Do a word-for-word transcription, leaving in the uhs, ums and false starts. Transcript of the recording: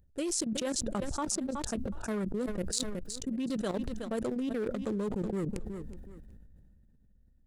They suggest a possible type of hieroglyphics to be developed by the leader of the local group.